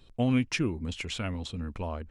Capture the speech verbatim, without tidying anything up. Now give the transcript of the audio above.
"Only two," Mister Samuelson replied.